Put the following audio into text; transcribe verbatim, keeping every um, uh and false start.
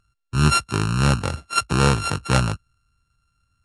Чистое небо, сплошь затянуто